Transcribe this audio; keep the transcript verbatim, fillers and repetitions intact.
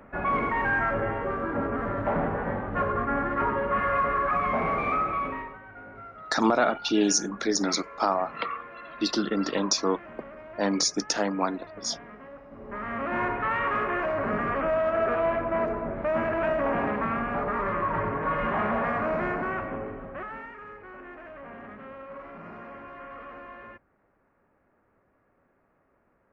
Kamara appears in Prisoners of Power, Little and Anthill, and The Time Wanderers.